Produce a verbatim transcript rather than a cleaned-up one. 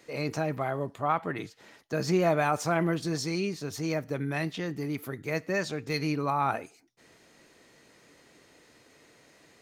Antiviral properties. Does he have Alzheimer's disease? Does he have dementia? Did he forget this or did he lie?